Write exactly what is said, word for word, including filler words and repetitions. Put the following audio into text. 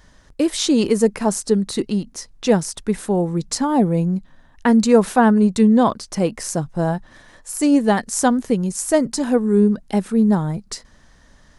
If she is accustomed to eat just before retiring, and your family do not take supper, see that something is sent to her room every night.